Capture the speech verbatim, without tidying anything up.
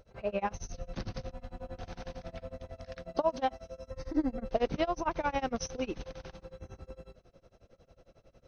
Pass. Told ya. It feels like I am asleep.